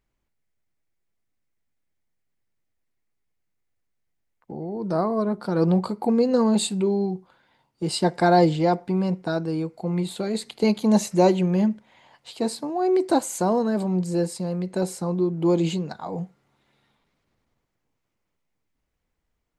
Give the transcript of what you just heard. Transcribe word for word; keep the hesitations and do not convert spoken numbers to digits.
Pô, da hora, cara. Eu nunca comi não esse do esse acarajé apimentado aí. Eu comi só isso que tem aqui na cidade mesmo. Acho que essa é uma imitação, né? Vamos dizer assim, uma imitação do, do original.